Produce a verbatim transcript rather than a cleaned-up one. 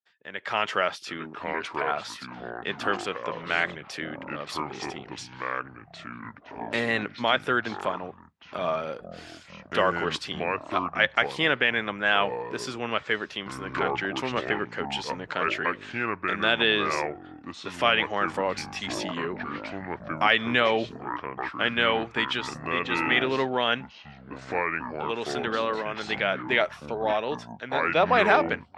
and a contrast to years past in terms of the magnitude of some of these teams. And my third and final uh, dark horse team, uh, I, I can't abandon them now. This is one of my favorite teams in the country. It's one of my favorite coaches in the country, and that is the Fighting Horned Frogs at T C U. I know, I know, they just they just made a little run, a little Cinderella run, and they got they got throttled, and that, that might happen.